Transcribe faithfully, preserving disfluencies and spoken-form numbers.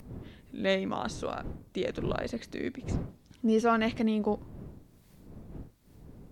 leimaa sua tietynlaiseksi tyypiksi. Niin se on ehkä niinku